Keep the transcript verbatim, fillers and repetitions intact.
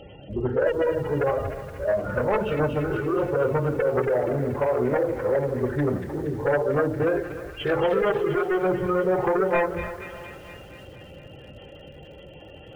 ובתאבון כולה, הכוון שמה שאני שואל פה לעשות את העבודה, אם נבחר להיות, כרם המזרחים, אם נבחר באמת זה, שיכול להיות שזה באמת לא קורה